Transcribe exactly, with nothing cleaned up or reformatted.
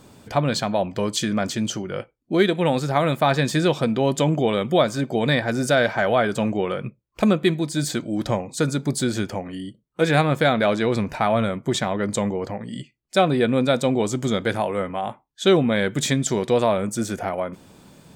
他们的想法我们都其实蛮清楚的。唯一的不同是台湾人发现其实有很多中国人，不管是国内还是在海外的中国人，他们并不支持武统，甚至不支持统一，而且他们非常了解为什么台湾人不想要跟中国统一。这样的言论在中国是不准被讨论的吗？所以我们也不清楚有多少人支持台湾。